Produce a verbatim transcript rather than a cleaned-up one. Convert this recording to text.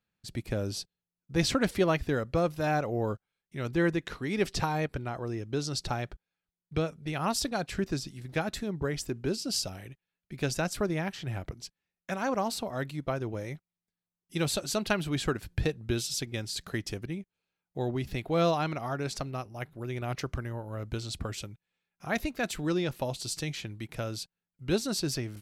because they sort of feel like they're above that, or, you know, they're the creative type and not really a business type. But the honest to God truth is that you've got to embrace the business side, because that's where the action happens. And I would also argue, by the way, you know, so, sometimes we sort of pit business against creativity, or we think, well, I'm an artist, I'm not like really an entrepreneur or a business person. I think that's really a false distinction, because business is a